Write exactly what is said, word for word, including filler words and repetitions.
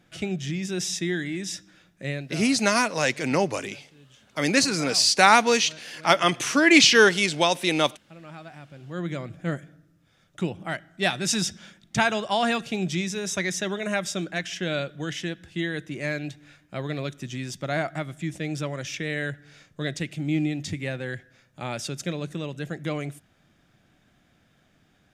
King Jesus series. And uh, he's not like a nobody. I mean, this is an established, I'm pretty sure he's wealthy enough. I don't know how that happened. Where are we going? All right. Cool. All right. Yeah, this is titled All Hail King Jesus. Like I said, we're going to have some extra worship here at the end. Uh, we're going to look to Jesus, but I have a few things I want to share. We're going to take communion together, uh, so it's going to look a little different going.